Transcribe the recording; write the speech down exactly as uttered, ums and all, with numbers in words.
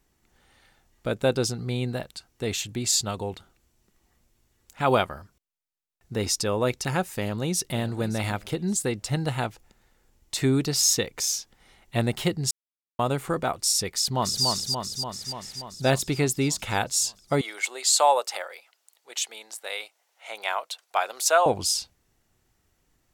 But that doesn't mean that they should be snuggled. However, they still like to have families, and when they have kittens, they tend to have two to six, and the kittens mother for about six months. months, months, months, months, months. That's because these cats are usually solitary, which means they hang out by themselves.